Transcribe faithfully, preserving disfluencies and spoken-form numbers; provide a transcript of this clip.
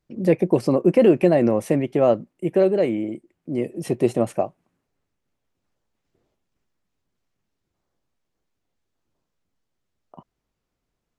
じゃあ結構その受ける受けないの線引きはいくらぐらいに設定してますか？